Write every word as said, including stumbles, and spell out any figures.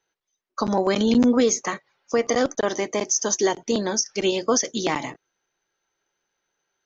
Como buen lingüista, fue traductor de textos latinos, griegos y árabes.